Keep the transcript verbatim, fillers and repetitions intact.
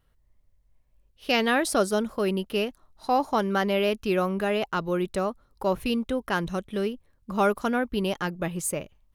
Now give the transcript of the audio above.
সেনাৰ ছজন সৈনিকে সসন্মানেৰে তিৰংগাৰে আৱৰিত কফিনটো কান্ধত লৈ ঘৰখনৰ পিনে আগবাঢ়িছে